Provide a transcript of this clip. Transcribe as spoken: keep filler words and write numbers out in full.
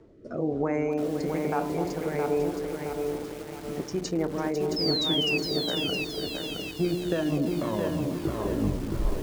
a way to think about integrating the teaching of writing into the teaching of art. We've been, um, um,